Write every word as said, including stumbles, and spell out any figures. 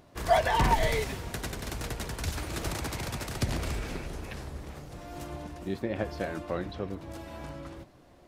Grenade! You just need to hit certain points of them.